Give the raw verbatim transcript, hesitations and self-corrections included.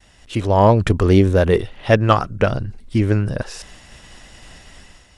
He longed to believe that it had not done even this.